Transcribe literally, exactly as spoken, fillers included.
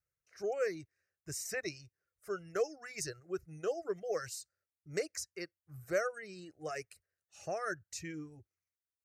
destroy the city for no reason, with no remorse, makes it very, like, hard to